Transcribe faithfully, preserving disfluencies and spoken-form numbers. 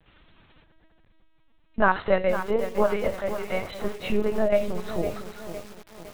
Nach der Wende wurde er Präsident des Thüringer Rechnungshofs.